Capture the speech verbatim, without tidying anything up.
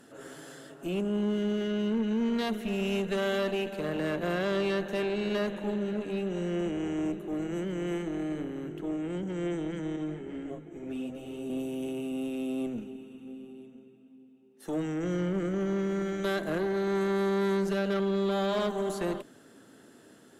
إن في ذلك لآية لكم إن كنتم مؤمنين ثم أنزل الله سكينته